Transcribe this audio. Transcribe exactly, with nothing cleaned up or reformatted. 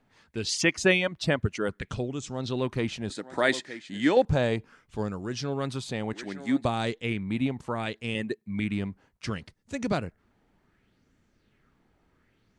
The six a.m. temperature at the coldest Runza location is the price you'll pay for an original Runza sandwich when you buy a medium fry and medium drink. Think about it.